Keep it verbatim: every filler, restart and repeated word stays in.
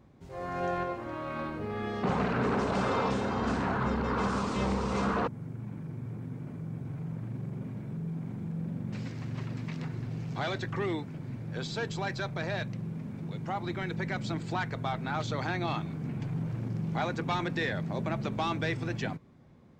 Pilot to crew, there's searchlights up ahead. We're probably going to pick up some flak about now, so hang on. Pilot to bombardier, open up the bomb bay for the jump.